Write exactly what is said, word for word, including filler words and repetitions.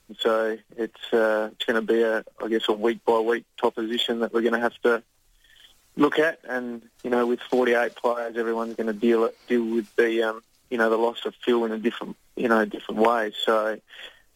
So it's uh, it's going to be a, I guess, a week by week proposition that we're going to have to look at. And you know, with forty-eight players, everyone's going to deal deal with the um, you know the loss of Phil in a different you know different way. So